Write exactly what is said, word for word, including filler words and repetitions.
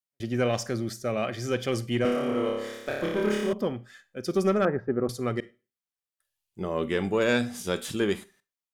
že ti ta láska zůstala a že jsi začal sbírat. Tak pojďme trošku o tom. Co to znamená, že jsi vyrostl na Game? No, Gameboye začaly